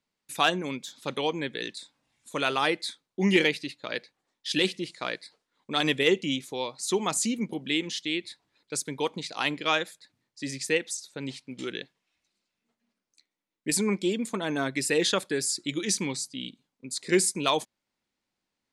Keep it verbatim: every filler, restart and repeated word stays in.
gefallene und verdorbene Welt, voller Leid, Ungerechtigkeit, Schlechtigkeit und eine Welt, die vor so massiven Problemen steht, dass wenn Gott nicht eingreift, sie sich selbst vernichten würde. Wir sind umgeben von einer Gesellschaft des Egoismus, die uns Christen laufen